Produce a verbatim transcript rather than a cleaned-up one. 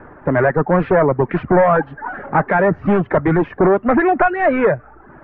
A meleca congela, a boca explode, a cara é cinza, o cabelo é escroto, mas ele não tá nem aí.